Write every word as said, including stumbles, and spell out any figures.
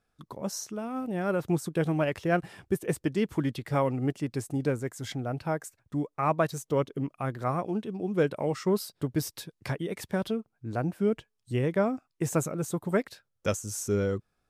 Goslar, ja, das musst du gleich nochmal erklären, bist S P D-Politiker und Mitglied des Niedersächsischen Landtags. Du arbeitest dort im Agrar- und im Umweltausschuss. Du bist K I-Experte, Landwirt, Jäger. Ist das alles so korrekt? Das ist äh,